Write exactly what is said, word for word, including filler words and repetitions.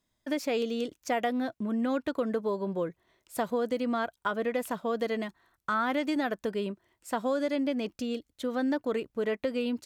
ശൈലിയിൽ ചടങ്ങ് മുന്നോട്ടു കൊണ്ടുപോകുമ്പോൾ സഹോദരിമാർ അവരുടെ സഹോദരന് ആരതി നടത്തുകയും സഹോദരന്റെ നെറ്റിയിൽ ചുവന്ന കുറി പുരട്ടുകയും